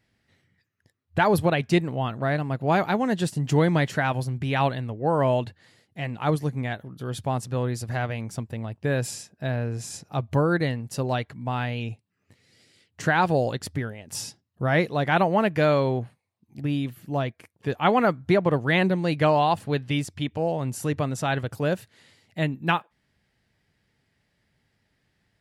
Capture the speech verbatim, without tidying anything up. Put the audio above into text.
that was what I didn't want, right? I'm like, well, I, I want to just enjoy my travels and be out in the world. And I was looking at the responsibilities of having something like this as a burden to like my travel experience, right? Like, I don't want to go leave like, the, I want to be able to randomly go off with these people and sleep on the side of a cliff and not